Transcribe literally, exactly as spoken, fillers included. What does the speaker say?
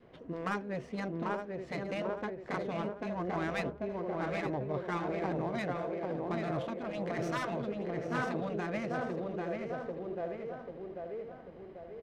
más de ciento setenta casos activos nuevamente. Habíamos bajado a noventa. Cuando nosotros ingresamos la segunda vez, segunda vez, segunda vez, segunda vez, segunda vez.